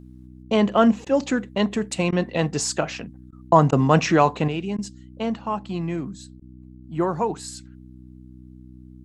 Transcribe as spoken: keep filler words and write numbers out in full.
and unfiltered entertainment and discussion on the Montreal Canadiens and hockey news. Your hosts,